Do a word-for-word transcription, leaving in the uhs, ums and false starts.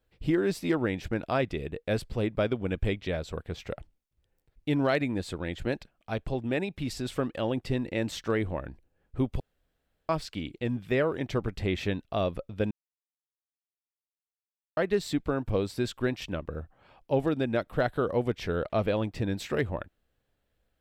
Here is the arrangement I did as played by the Winnipeg Jazz Orchestra. In writing this arrangement, I pulled many pieces from Ellington and Strayhorn, who pulled Tchaikovsky in their interpretation of the I tried to superimpose this Grinch number over the Nutcracker Overture of Ellington and Strayhorn.